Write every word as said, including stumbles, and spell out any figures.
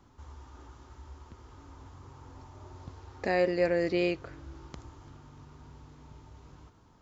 тайлер рейк